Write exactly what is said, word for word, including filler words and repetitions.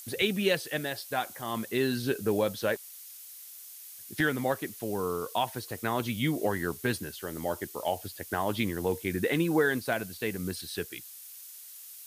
A B S M S dot com is the website. If you're in the market for office technology, you or your business are in the market for office technology, and you're located anywhere inside of the state of Mississippi,